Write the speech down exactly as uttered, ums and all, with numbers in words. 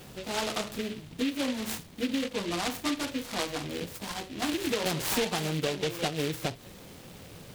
Tehát aki bizonyos időpontban azt mondta, hogy hazamész. Tehát nem dolgoztam. Soha nem dolgoztam éjszak.